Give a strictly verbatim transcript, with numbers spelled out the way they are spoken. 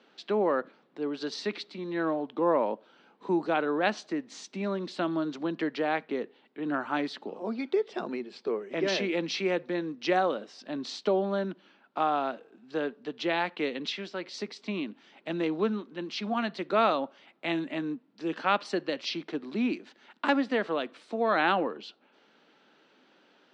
store, there was a sixteen-year-old girl who got arrested stealing someone's winter jacket in her high school. Oh, you did tell me the story. And yeah. she and she had been jealous and stolen uh, the the jacket, and she was like sixteen. And they wouldn't. Then she wanted to go, and and the cops said that she could leave. I was there for like four hours.